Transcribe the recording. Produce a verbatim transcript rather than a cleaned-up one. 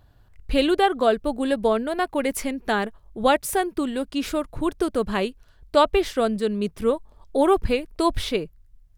ফেলুদার গল্পগুলো বর্ণনা করেছেন তাঁর ওয়াটসন তুল্য কিশোর খুড়তুতো ভাই তপেশ রঞ্জন মিত্র, ওরফে তোপসে।